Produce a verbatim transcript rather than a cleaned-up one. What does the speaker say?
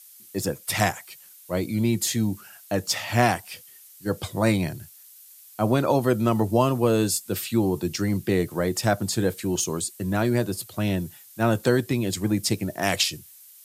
is attack, right? You need to attack your plan. I went over the number one was the fuel, the dream big, right? Tap into that fuel source. And now you have this plan. Now the third thing is really taking action.